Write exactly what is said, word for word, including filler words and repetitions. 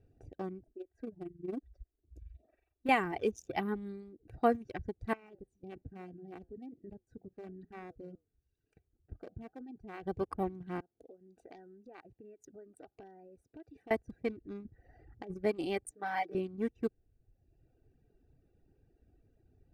und mir zuhören mögt. Ja, ich ähm, freue mich auch total, dass ich ein paar neue Abonnenten dazu gewonnen habe, ein paar Kommentare bekommen habe. Und ähm, ja, ich bin jetzt übrigens auch bei Spotify zu finden. Also wenn ihr jetzt mal den YouTube